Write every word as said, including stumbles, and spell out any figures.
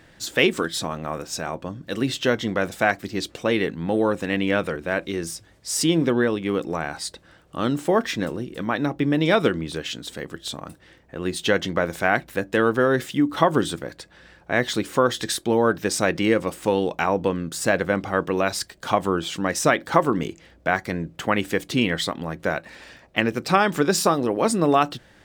His favorite song on this album, at least judging by the fact that he has played it more than any other. That is Seeing the Real You at Last. Unfortunately, it might not be many other musicians' favorite song, at least judging by the fact that there are very few covers of it. I actually first explored this idea of a full album set of Empire Burlesque covers for my site, Cover Me, back in twenty fifteen or something like that. And at the time, for this song, there wasn't a lot to